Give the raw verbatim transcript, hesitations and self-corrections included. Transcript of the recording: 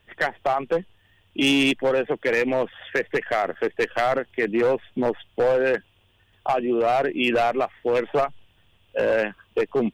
desgastante, y por eso queremos festejar, festejar que Dios nos puede ayudar y dar la fuerza eh, de cumplir